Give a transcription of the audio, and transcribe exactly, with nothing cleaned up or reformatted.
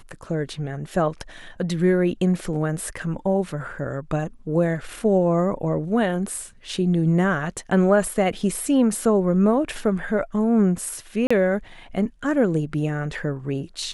The clergyman felt a dreary influence come over her, but wherefore or whence she knew not, unless that he seemed so remote from her own sphere and utterly beyond her reach.